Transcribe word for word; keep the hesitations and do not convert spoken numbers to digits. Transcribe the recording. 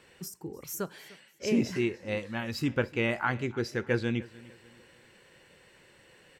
scorso. Sì, E... sì, eh, ma sì, perché anche in queste occasioni